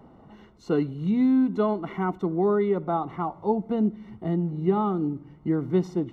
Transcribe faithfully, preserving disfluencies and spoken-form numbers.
So you don't have to worry about how open and young your visage